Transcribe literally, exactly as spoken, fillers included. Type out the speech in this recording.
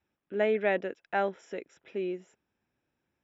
Lay red at L six, please.